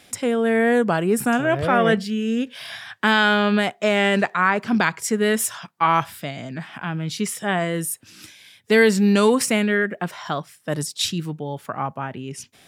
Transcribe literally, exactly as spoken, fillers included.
Taylor, body is not an hey. apology. Um, and I come back to this often. Um, and she says, there is no standard of health that is achievable for all bodies.